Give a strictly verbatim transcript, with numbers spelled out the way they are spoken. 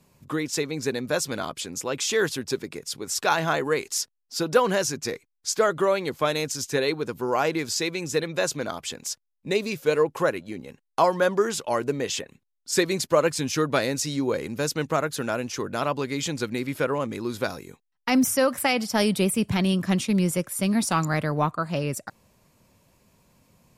Great savings and investment options like share certificates with sky-high rates. So don't hesitate. Start growing your finances today with a variety of savings and investment options. Navy Federal Credit Union. Our members are the mission. Savings products insured by N C U A. Investment products are not insured, not obligations of Navy Federal and may lose value. I'm so excited to tell you JCPenney and country music singer-songwriter Walker Hayes